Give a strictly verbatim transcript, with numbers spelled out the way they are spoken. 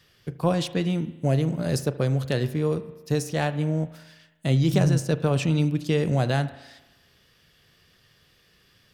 کاهش بدیم. اومدیم استپ‌های مختلفی رو تست کردیم و یکی از استپ‌هاشون این بود که اومدن